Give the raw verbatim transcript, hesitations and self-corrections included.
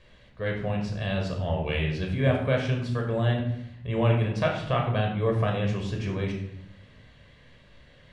Great points as always. If you have questions for Glenn and you want to get in touch to talk about your financial situation,